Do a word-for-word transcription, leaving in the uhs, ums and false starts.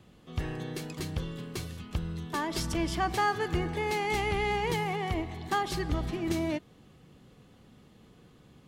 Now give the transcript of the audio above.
আসছে শতাব্দীতে আসবো ফিরে।